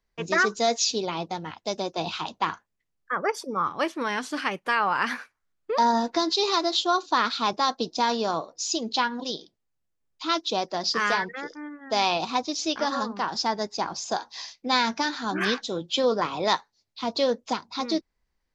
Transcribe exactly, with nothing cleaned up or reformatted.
眼睛是遮起来的嘛？对对对，海盗啊？为什么？为什么要是海盗啊？呃，根据他的说法，海盗比较有性张力，他觉得是这样子，啊、对，他就是一个很搞笑的角色。哦、那刚好女主就来了，她就长，她就